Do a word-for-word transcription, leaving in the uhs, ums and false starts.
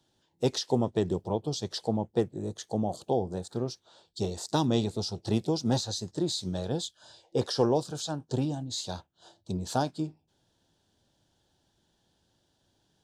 έξι κόμμα πέντε ο πρώτος, έξι κόμμα οκτώ ο δεύτερος και επτά μέγεθος ο τρίτος, μέσα σε τρεις ημέρες εξολόθρευσαν τρία νησιά, την Ιθάκη,